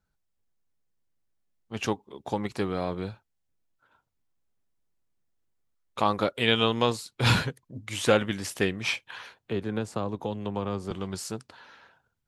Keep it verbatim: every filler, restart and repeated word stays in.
Ve çok komik de bir abi. Kanka inanılmaz güzel bir listeymiş. Eline sağlık, on numara hazırlamışsın.